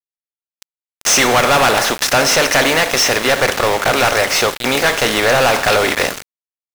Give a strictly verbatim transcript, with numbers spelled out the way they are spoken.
si guardava la substància alcalina que servia per provocar la reacció química que allibera l'alcaloide.